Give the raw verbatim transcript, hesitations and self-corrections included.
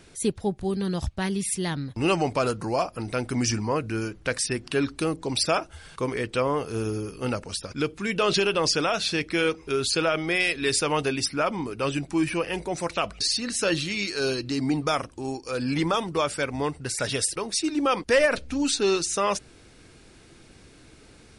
Ces propos n'honorent pas l'islam. Nous n'avons pas le droit, en tant que musulmans, de taxer quelqu'un comme ça, comme étant euh, un apostat. Le plus dangereux dans cela, c'est que euh, cela met les savants de l'islam dans une position inconfortable. S'il s'agit euh, des minbars où euh, l'imam doit faire montre de sagesse, donc si l'imam perd tout ce sens